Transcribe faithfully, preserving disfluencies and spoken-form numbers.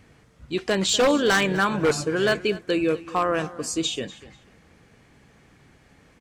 You can show line numbers relative to your current position.